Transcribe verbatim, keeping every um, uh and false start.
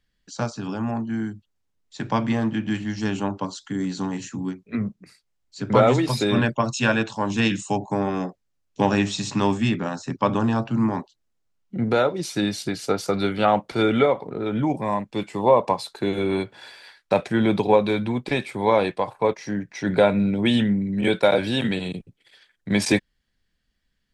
Ça, c'est vraiment du... C'est pas bien de, de juger les gens parce qu'ils ont échoué. Mm. C'est pas Bah juste oui, parce qu'on c'est est parti à l'étranger, il faut qu'on qu'on réussisse nos vies. Ben, c'est pas donné à tout le monde. bah oui, c'est c'est ça ça devient un peu lourd, euh, lourd hein, un peu, tu vois, parce que t'as plus le droit de douter, tu vois, et parfois tu tu gagnes oui mieux ta vie, mais mais c'est